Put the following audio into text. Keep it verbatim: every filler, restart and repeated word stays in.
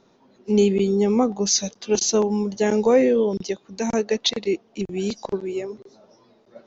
Ni ibinyoma gusa, turasaba umuryango w'abibumbye kudaha agaciro ibiyikubiyemo.